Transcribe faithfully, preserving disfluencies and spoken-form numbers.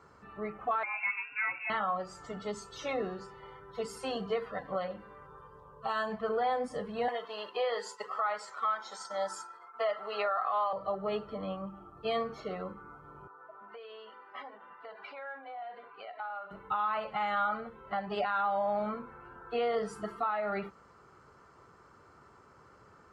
required now is to just choose to see differently. And the lens of unity is the Christ consciousness that we are all awakening into. The, the pyramid of I am and the Aum is the fiery